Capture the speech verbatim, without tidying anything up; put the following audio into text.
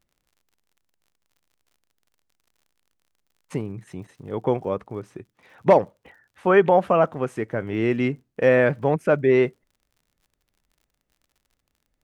Sim, sim, sim, eu concordo com você. Bom, foi bom falar com você, Camille. É bom saber.